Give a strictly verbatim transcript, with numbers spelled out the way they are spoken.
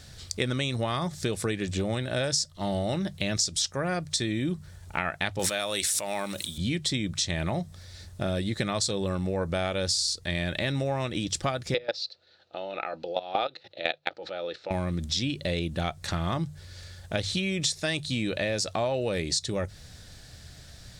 In the meanwhile, feel free to join us on and subscribe to our Apple Valley Farm YouTube channel. Uh, you can also learn more about us and, and more on each podcast on our blog at apple valley farm g a dot com. A huge thank you, as always, to our